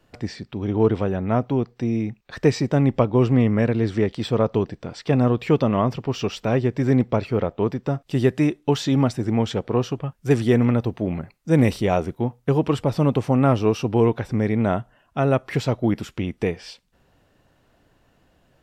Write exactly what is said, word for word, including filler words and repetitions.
του Γρηγόρη Βαλιανάτου ότι χτες ήταν η Παγκόσμια ημέρα λεσβιακής ορατότητας και αναρωτιόταν ο άνθρωπος σωστά γιατί δεν υπάρχει ορατότητα και γιατί όσοι είμαστε δημόσια πρόσωπα δεν βγαίνουμε να το πούμε. Δεν έχει άδικο. Εγώ προσπαθώ να το φωνάζω όσο μπορώ καθημερινά, αλλά ποιος ακούει τους ποιητές.